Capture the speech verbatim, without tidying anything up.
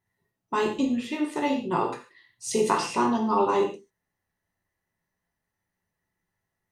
Mae unrhyw ddraenog sydd allan yng ngolau